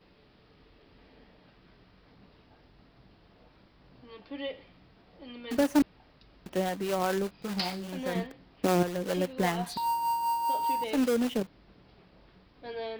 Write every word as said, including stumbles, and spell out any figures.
And then put it in the middle. तो अभी और लोग तो हैं ये सब अलग अलग plans. Not too big. And then